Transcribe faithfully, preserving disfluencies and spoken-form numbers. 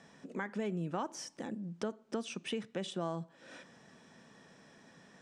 maar ik weet niet wat. Nou, dat, dat is op zich best wel